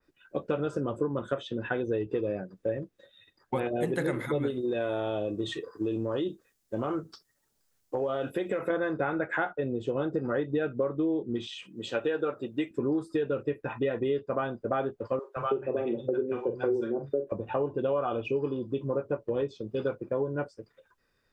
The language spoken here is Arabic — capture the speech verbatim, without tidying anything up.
اكتر ناس المفروض ما نخافش من حاجه زي كده يعني، فاهم؟ آه وانت بالنسبه كمحمد. لل... لش... للمعيد، تمام. هو الفكره فعلا انت عندك حق ان شغلانه المعيد ديت برضو مش مش هتقدر تديك فلوس تقدر تفتح بيها بيت. طبعا انت بعد التخرج طبعا محتاج ان انت تكون نفسك، فبتحاول تدور على شغل يديك مرتب كويس عشان تقدر تكون نفسك.